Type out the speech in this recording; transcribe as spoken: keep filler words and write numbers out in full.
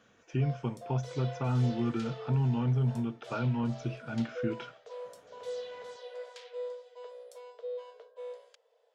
Das System von Postleitzahlen wurde anno neunzehnhundertdreiundneunzig eingeführt.